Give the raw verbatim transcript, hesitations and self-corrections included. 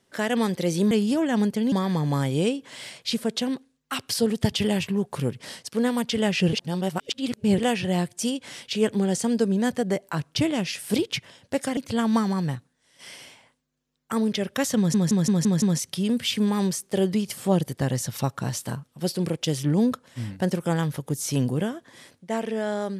care m-am trezit, eu le-am întâlnit mama Maiei și făceam absolut aceleași lucruri. Spuneam aceleași aceleași reacții și mă lăsam dominată de aceleași frici pe care la mama mea. Am încercat să mă, mă, mă, mă, mă, mă schimb și m-am străduit foarte tare să fac asta. A fost un proces lung, mm. pentru că l-am făcut singură, dar uh,